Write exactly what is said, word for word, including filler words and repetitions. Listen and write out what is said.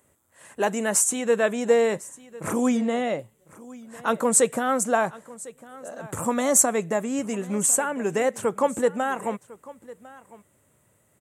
La dynastie de David est ruinée. En conséquence, la promesse avec David, il nous semble d'être complètement rompue.